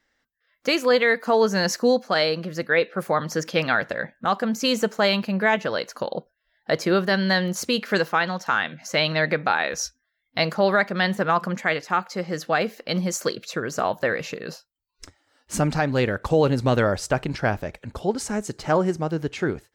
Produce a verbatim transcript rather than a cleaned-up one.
Days later, Cole is in a school play and gives a great performance as King Arthur. Malcolm sees the play and congratulates Cole. The two of them then speak for the final time, saying their goodbyes. And Cole recommends that Malcolm try to talk to his wife in his sleep to resolve their issues. Sometime later, Cole and his mother are stuck in traffic, and Cole decides to tell his mother the truth.